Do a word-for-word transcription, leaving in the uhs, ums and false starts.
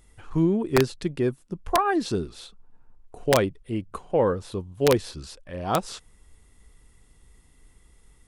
Who is to give the prizes? Quite a chorus of voices asked.